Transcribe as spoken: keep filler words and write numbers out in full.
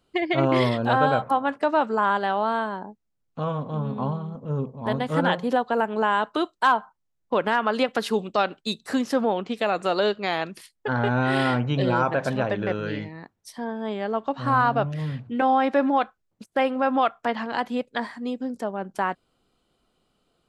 เออ เออแล้วก็แบบเพราะมันก็แบบลาแล้วอ่ะเออเอออืมอ๋อเอออ๋อและในขณะเออแล้วที่เรากำลังลาปุ๊บอ้าวหัวหน้ามาเรียกประชุมตอนอีกครึ่งชั่วโมงที่กำลังจะเลิกงาน อ่ายิ่ เอองล้าไปกันใหญ่เลมันชอบเป็นแบบยเนี้ยใช่แล้วเราก็อ๋พาแบบอ นอยไปหมดเซ็งไปหมดไปทั้งอาทิตย์นะนี่เพิ่งจะวันจันทร์